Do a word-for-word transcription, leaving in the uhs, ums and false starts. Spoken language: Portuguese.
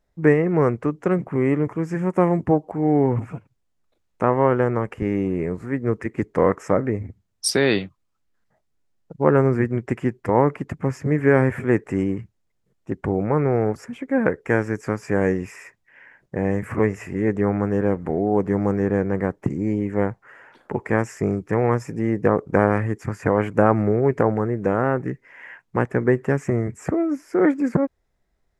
Bem, mano, tudo tranquilo. Inclusive, eu tava um pouco. Tava olhando aqui os vídeos no TikTok, sabe? Sei. Tava olhando os vídeos no TikTok e, tipo assim, me veio a refletir. Tipo, mano, você acha que, a- que as redes sociais é, influenciam de uma maneira boa, de uma maneira negativa? Porque, assim, tem um lance de, da, da rede social ajudar muito a humanidade, mas também tem, assim, suas, suas desvantagens.